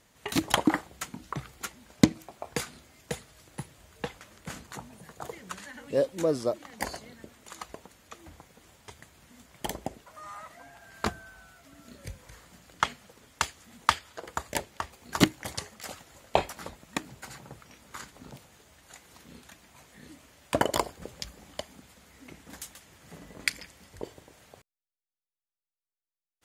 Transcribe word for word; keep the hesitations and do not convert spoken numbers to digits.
É, mas a...